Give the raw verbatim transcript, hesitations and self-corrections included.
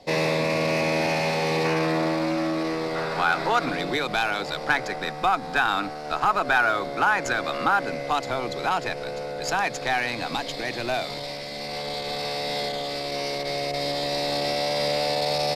While ordinary wheelbarrows are practically bogged down, the hover barrow glides over mud and potholes without effort, besides carrying a much greater load.